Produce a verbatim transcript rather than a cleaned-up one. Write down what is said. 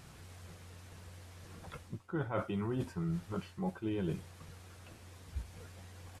It could have been written much more clearly.